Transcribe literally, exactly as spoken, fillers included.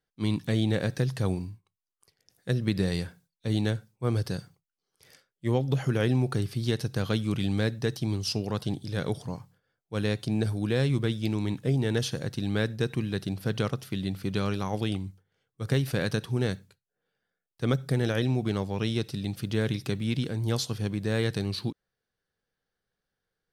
من أين أتى الكون؟ البداية: أين ومتى؟ يوضح العلم كيفية تغير المادة من صورة إلى أخرى، ولكنه لا يبين من أين نشأت المادة التي انفجرت في الانفجار العظيم، وكيف أتت هناك. تمكن العلم بنظرية الانفجار الكبير أن يصف بداية نشوء